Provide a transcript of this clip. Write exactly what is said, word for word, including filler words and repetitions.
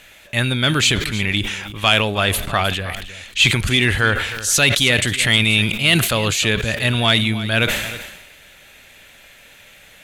and the membership community Vital Life Project. She completed her psychiatric training and fellowship at N Y U Medical